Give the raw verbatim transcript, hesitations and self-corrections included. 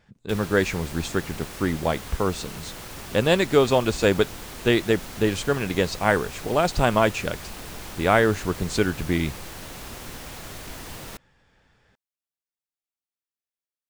immigration was restricted to free white persons. And then it goes on to say, but they, they, they discriminate against Irish. Well, last time I checked, the Irish were considered to be